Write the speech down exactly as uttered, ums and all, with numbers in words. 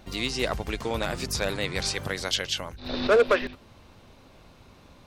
дивизии опубликована официальная версия произошедшего.